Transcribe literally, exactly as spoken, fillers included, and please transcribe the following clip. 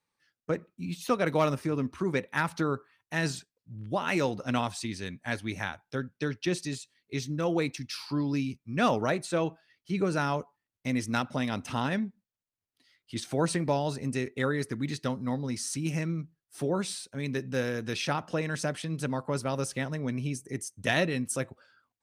but you still got to go out on the field and prove it after as wild an offseason as we had. There, there just is, is no way to truly know, right? So he goes out and is not playing on time. He's forcing balls into areas that we just don't normally see him force. I mean, the the the shot play interception to Marquez Valdes-Scantling when he's it's dead, and it's like,